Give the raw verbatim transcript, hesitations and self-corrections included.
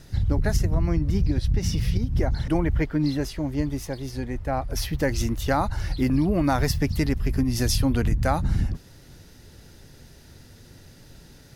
Donc là, c'est vraiment une digue spécifique dont les préconisations viennent des services de l'État suite à Xynthia. Et nous, on a respecté les préconisations de l'État.